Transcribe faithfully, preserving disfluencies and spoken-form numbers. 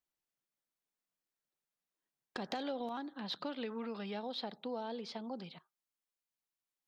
Katalogoan askoz liburu gehiago sartu ahal izango dira.